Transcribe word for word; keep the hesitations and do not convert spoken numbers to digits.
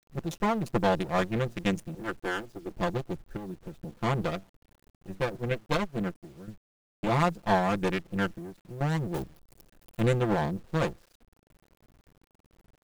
But the strongest of all the arguments against the interference of the public with purely personal conduct is that when it does interfere, the odds are that it interferes wrongly and in the wrong place.